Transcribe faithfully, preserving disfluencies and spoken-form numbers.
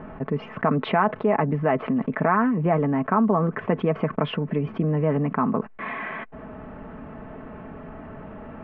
То есть с Камчатки обязательно икра, вяленая камбала. Ну, кстати, я всех прошу привезти именно вяленые камбалы.